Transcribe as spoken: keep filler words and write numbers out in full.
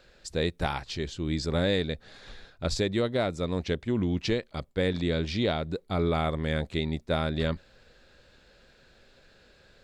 e tace su Israele. Assedio a Gaza, non c'è più luce, appelli al jihad, allarme anche in Italia.